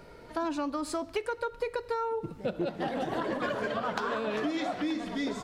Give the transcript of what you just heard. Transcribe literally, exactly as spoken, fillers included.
Van Jean Dosso, petit coteau, petit coteau. Bis, bis, bis.